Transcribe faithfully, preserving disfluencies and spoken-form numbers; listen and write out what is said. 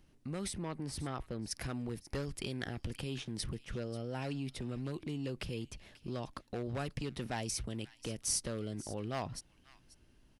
Most modern smartphones come with built-in applications which will allow you to remotely locate, lock or wipe your device when it gets stolen or lost.